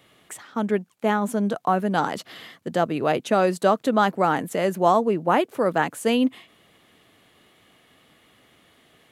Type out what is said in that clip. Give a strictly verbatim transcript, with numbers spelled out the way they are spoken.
six hundred thousand overnight. The W H O's Doctor Mike Ryan says while we wait for a vaccine,